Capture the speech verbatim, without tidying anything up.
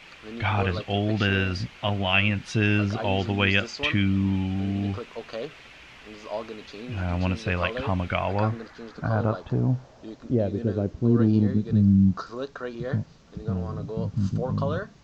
God, as like old as alliances, like all the way up to... You click OK. And this is all gonna change. I want to say like Kamigawa like add up like, to. You can, yeah, because I played right here, you're gonna click right here, and you're gonna want to go four color.